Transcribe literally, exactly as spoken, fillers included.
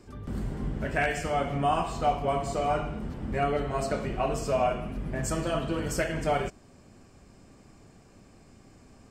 Okay, so I've masked up one side, now I've got to mask up the other side, and sometimes doing the second side is